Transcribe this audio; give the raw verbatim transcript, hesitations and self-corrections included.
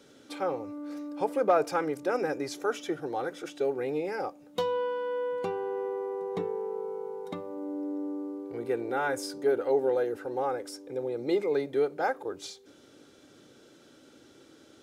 tone. Hopefully by the time you've done that, these first two harmonics are still ringing out. And we get a nice, good overlay of harmonics, and then we immediately do it backwards.